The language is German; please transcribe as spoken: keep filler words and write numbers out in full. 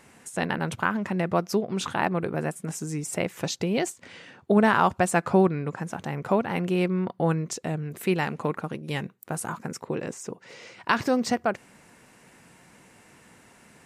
In anderen Sprachen kann der Bot so umschreiben oder übersetzen, dass du sie safe verstehst oder auch besser coden. Du kannst auch deinen Code eingeben und ähm, Fehler im Code korrigieren, was auch ganz cool ist. So, Achtung, Chatbot